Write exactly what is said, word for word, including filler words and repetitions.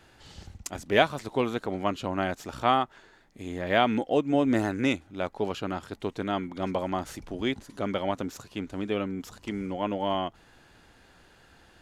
אז ביחס לכל זה כמובן שהעונה היא הצלחה, היה מאוד מאוד מהנה לעקוב השנה אחרי טוטנהאם, גם ברמה הסיפורית, גם ברמת המשחקים, תמיד היו להם משחקים נורא נורא